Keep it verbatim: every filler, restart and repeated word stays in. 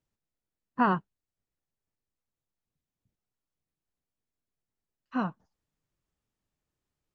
ค่ะค่ะ